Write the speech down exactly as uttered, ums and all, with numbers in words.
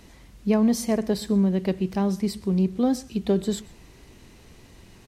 Hi ha una certa suma de capitals disponibles i tots es